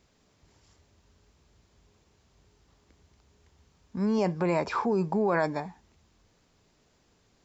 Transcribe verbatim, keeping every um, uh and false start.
нет блядь хуй города